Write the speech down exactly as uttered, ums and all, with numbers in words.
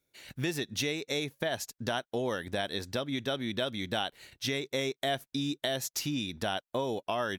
Visit J A fest dot org. That is w w w dot jafest dot org